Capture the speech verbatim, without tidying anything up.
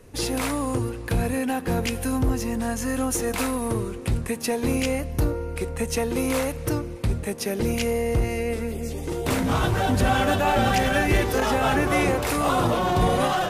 करना कभी तू मुझे नजरों से दूर, किथे चलिए तू, किथे चलिए तू, किथे चलिए। जानदा दिल ये तो जान दिया तू।